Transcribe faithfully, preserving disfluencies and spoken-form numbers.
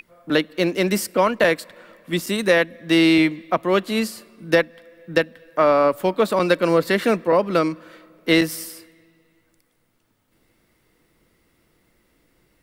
like in, in this context, we see that the approaches that, that uh, focus on the conversational problem is